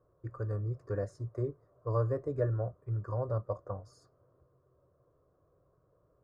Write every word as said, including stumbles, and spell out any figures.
économique de la cité revêt également une grande importance.